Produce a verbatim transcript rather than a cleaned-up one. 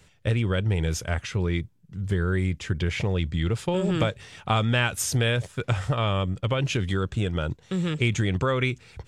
Eddie Redmayne is actually very traditionally beautiful, mm-hmm. but uh, Matt Smith, um, a bunch of European men, mm-hmm. Adrian Brody,